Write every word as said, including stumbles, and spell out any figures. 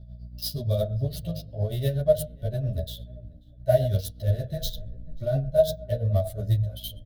Subarbustos o hierbas perennes, tallos teretes, plantas hermafroditas.